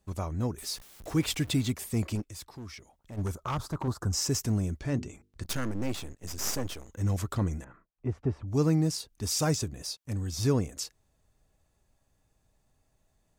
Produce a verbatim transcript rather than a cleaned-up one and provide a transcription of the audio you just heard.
without notice. Quick strategic thinking is crucial, and with obstacles consistently impending, determination is essential in overcoming them. It's this willingness, decisiveness, and resilience